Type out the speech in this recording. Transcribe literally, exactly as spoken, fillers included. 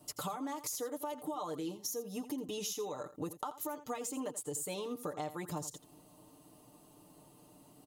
CarMax certified quality so you can be sure with upfront pricing that's the same for every customer.